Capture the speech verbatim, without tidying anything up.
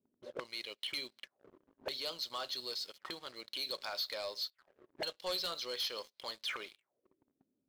per meter cubed, a Young's modulus of two hundred gigapascals, and a Poisson's ratio of zero point three.